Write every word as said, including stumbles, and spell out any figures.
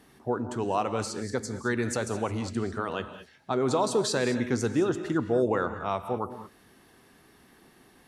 important to a lot of us, and he's got some great insights on what he's doing currently. Um, it was also exciting because the dealer's Peter Boulware, uh, former